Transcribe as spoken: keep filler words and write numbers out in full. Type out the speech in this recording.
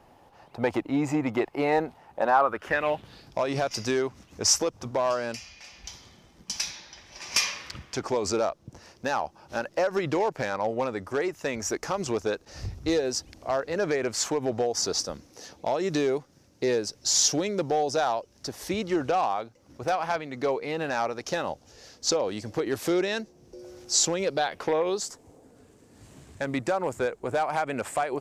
To make it easy to get in and out of the kennel, all you have to do is slip the bar in to close it up. Now, on every door panel, one of the great things that comes with it is our innovative swivel bowl system. All you do is swing the bowls out to feed your dog without having to go in and out of the kennel. So you can put your food in, swing it back closed, and be done with it without having to fight with